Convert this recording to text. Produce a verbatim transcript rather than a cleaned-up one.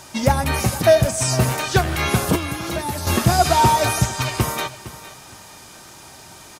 Youngsters, young foolish cowboys.